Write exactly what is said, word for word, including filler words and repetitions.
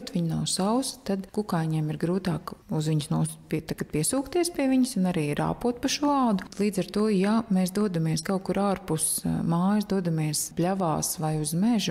Viņi nav sausi, tad kukaiņiem ir grūtāk uz viņas nospie, piesūkties pie viņas un arī rāpot pa šo ādu. Līdz ar to, ja mēs dodamies kaut kur ārpus mājas, dodamies bļavās vai uz mežu,